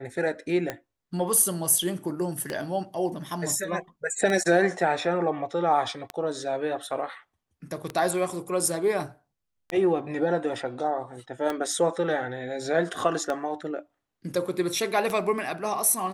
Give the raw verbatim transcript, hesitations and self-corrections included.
فرقه تقيله. ما بص، المصريين كلهم في العموم اول ما محمد بس صلاح. انا بس انا زعلت عشانه لما طلع عشان الكره الذهبيه بصراحه. انت كنت عايزه ياخد الكره الذهبيه؟ ايوه ابن بلده اشجعه، انت فاهم، بس هو طلع يعني زعلت خالص لما هو طلع. انت كنت بتشجع ليفربول من قبلها اصلا؟